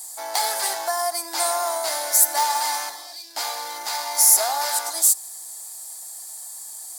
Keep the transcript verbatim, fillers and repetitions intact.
Everybody knows that soft cliche.